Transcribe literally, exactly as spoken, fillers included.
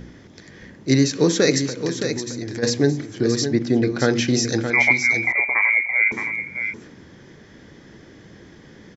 It is also expected also to boost investment flows between the countries and countries and